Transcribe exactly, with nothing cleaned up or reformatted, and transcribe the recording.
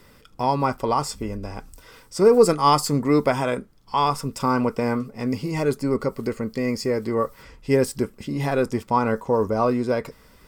all my philosophy in that. So it was an awesome group. I had an awesome time with them, and he had us do a couple different things. He had to do our, he had us de- he had us define our core values. Like